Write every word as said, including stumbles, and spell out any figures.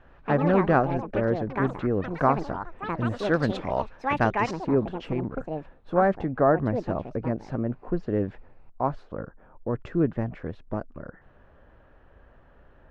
I have no doubt that there is a good deal of gossip in the servants' hall about the sealed chamber, so I have to guard myself against some inquisitive ostler or too adventurous butler.